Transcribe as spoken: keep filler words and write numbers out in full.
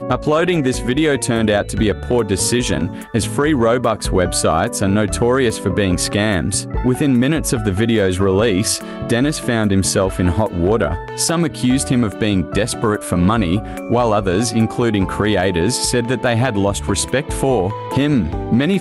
Uploading this video turned out to be a poor decision, as free Robux websites are notorious for being scams. Within minutes of the video's release, Dennis found himself in hot water. Some accused him of being desperate for money, while others, including creators, said that they had lost respect for him. Many